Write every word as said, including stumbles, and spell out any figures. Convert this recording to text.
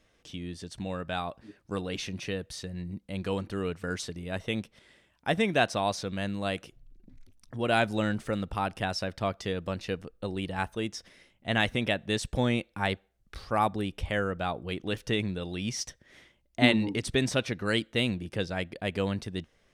cues. It's more about relationships and, and going through adversity. I think, I think that's awesome. And like what I've learned from the podcast, I've talked to a bunch of elite athletes, and I think at this point, I probably care about weightlifting the least. And mm-hmm. it's been such a great thing because I, I go into the